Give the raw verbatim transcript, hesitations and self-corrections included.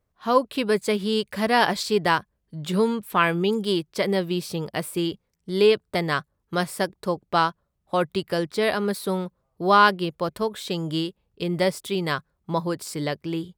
ꯍꯧꯈꯤꯕ ꯆꯍꯤ ꯈꯔ ꯑꯁꯤꯗ ꯓꯨꯝ ꯐꯥꯔꯃꯤꯡꯒꯤ ꯆꯠꯅꯕꯤꯁꯤꯡ ꯑꯁꯤ ꯂꯦꯞꯇꯅ ꯃꯁꯛ ꯊꯣꯛꯄ ꯍꯣꯔꯇꯤꯀꯜꯆꯔ ꯑꯃꯁꯨꯡ ꯋꯥꯒꯤ ꯄꯣꯠꯊꯣꯛꯁꯤꯡꯒꯤ ꯏꯟꯗꯁꯇ꯭ꯔꯤꯅ ꯃꯍꯨꯠ ꯁꯤꯜꯂꯛꯂꯤ꯫